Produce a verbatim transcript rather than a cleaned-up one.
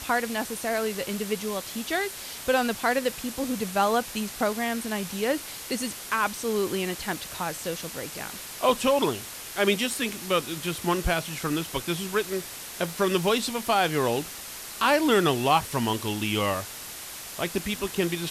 part of necessarily the individual teachers, but on the part of the people who develop these programs and ideas, this is absolutely an attempt to cause social breakdown. Oh, totally. I mean, just think about just one passage from this book. This is written from the voice of a five-year-old. I learn a lot from Uncle Lior. Like the people can be